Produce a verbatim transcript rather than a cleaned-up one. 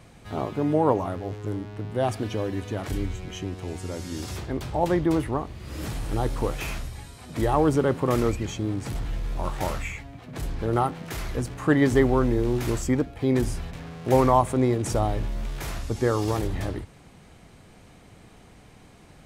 Uh, they're more reliable than the vast majority of Japanese machine tools that I've used. And all they do is run, and I push. The hours that I put on those machines are harsh. They're not as pretty as they were new. You'll see the paint is blown off on the inside, but they're running heavy.